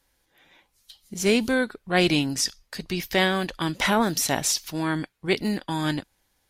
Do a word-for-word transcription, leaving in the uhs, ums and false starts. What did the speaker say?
Zabur writings could be found on palimpsest form written on